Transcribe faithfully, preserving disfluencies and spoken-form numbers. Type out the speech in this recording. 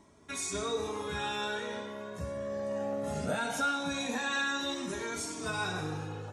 So right, that's how we handle this life.